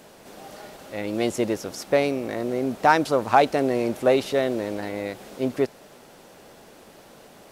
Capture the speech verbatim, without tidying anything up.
uh, in main cities of Spain. And in times of heightened inflation and uh, increased